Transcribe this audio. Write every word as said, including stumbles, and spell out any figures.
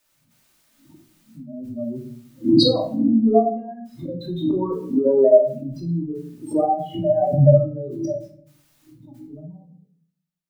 So, throughout that tutorial, we'll uh, continue with Flash, add, burn rate testing.